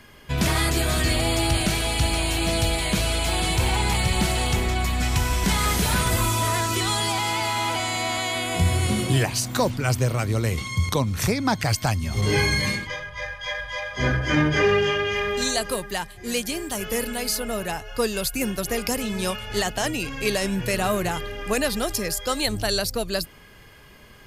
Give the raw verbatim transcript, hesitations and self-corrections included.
Las coplas de Radiolé, con Gema Castaño. La copla, leyenda eterna y sonora, con los cientos del cariño, la Tani y la Emperaora. Buenas noches, comienzan las coplas.